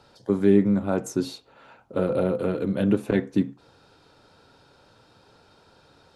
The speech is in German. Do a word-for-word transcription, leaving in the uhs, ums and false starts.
bewegen, halt sich äh, äh, äh, im Endeffekt die